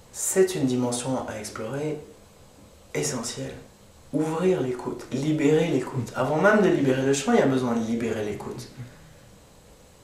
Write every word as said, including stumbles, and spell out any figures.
C'est une dimension à explorer essentielle. Ouvrir l'écoute, libérer l'écoute. Avant même de libérer le chemin, il y a besoin de libérer l'écoute.